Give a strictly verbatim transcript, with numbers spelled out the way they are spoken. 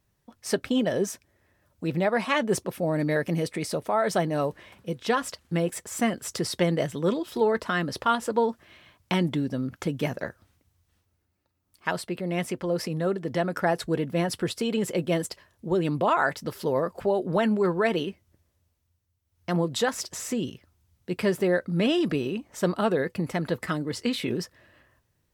subpoenas. We've never had this before in American history, so far as I know. It just makes sense to spend as little floor time as possible and do them together. House Speaker Nancy Pelosi noted the Democrats would advance proceedings against William Barr to the floor, quote, when we're ready, and we'll just see, because there may be some other contempt of Congress issues